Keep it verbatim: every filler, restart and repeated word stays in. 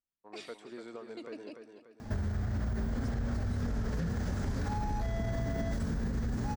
On met pas tous les œufs dans le même panier.